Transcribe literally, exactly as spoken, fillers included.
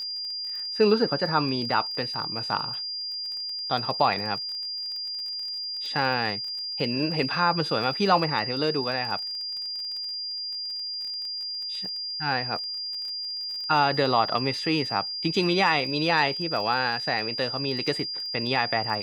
ซึ่งรู้สึกเขาจะทำมีดับเป็นสามภาษา ตอนเขาปล่อยนะครับ ใช่ เห็น เห็นภาพมันสวยมาก พี่ลองไปหา Trailer ดูก็ได้ครับ ช ใช่ครับ อ่า The Lord of Mysteries ครับ จริง ๆ มีนิยาย มีนิยายที่แบบว่า Slam Inter เขามีลิขสิทธิ์เป็นนิยายแปลไทย